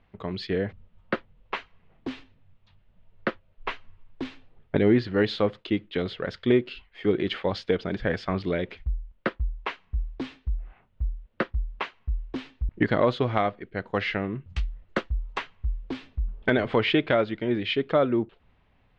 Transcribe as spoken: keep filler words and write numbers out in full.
On comes here. And it's very soft kick, just right click, feel each four steps, and this is how it sounds like. You can also have a percussion. And then for shakers, you can use a shaker loop